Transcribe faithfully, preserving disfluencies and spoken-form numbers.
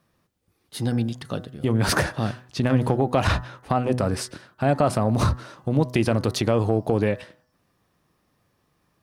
ちなみにって書いてあるよ。読みますか、はい、ちなみにここからファンレターです。早川さん思、思っていたのと違う方向で